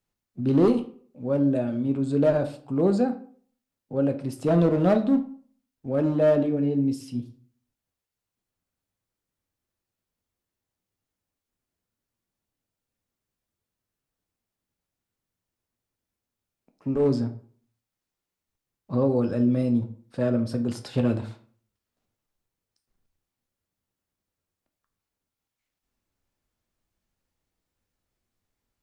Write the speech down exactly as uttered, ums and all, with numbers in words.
بيليه ولا ميروزولاف كلوزا ولا كريستيانو رونالدو ولا ليونيل ميسي؟ كلوزا. هو الألماني فعلا مسجل ستاشر هدف.